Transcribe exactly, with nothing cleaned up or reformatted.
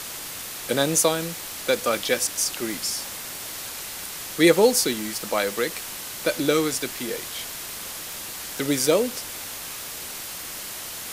an enzyme that digests grease. We have also used a biobrick that lowers the pH. The result